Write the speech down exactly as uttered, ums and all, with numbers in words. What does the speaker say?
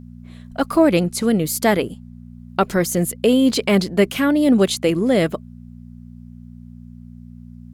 According to a new study, a person's age and the county in which they live